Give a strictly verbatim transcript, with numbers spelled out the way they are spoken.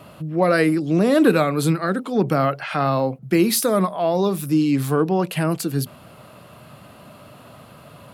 What I landed on was an article about how, based on all of the verbal accounts of his